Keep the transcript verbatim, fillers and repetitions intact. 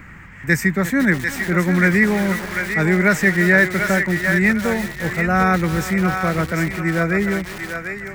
de situaciones, pero como les digo, a Dios gracias que ya esto está concluyendo, ojalá los vecinos, para la tranquilidad de ellos,